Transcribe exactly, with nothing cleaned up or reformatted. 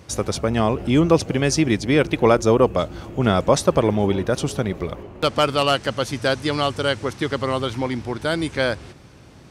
Estat espanyol i un dels primers híbrids biarticulats a Europa, una aposta per la mobilitat sostenible. A part de la capacitat, hi ha una altra qüestió que per nosaltres és molt important i que